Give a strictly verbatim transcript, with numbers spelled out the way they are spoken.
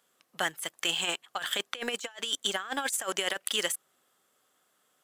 बन सकते हैं और खित्ते में जारी ईरान और सऊदी अरब की